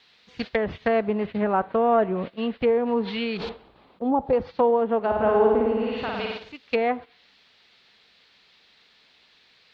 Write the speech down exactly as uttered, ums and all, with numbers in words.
se percebe nesse relatório em termos de uma pessoa jogar para outra e ninguém saber sequer